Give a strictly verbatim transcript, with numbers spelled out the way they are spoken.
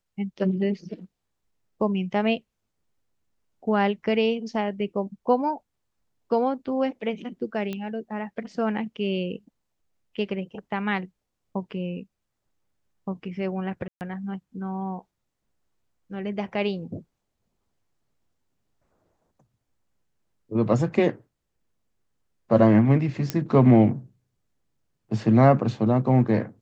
Entonces, coméntame cuál crees, o sea, de cómo, cómo, cómo tú expresas tu cariño a, lo- a las personas que, que crees que está mal o que, o que según las personas no, es- no, no les das cariño. Lo que pasa es que para mí es muy difícil como decirle a una persona como que